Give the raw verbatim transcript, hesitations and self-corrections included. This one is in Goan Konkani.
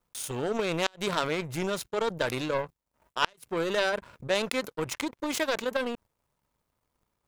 स म्हयन्यां आदीं हांवें एक जिनस परत धाडिल्लो. आयज पळयल्यार बँकेंत अचकीत पयशे घातले ताणीं.